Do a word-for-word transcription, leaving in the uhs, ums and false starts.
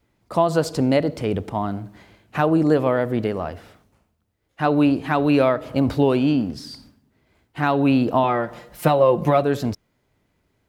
cause us to meditate upon how we live our everyday life, how we, how we are employees, how we are fellow brothers and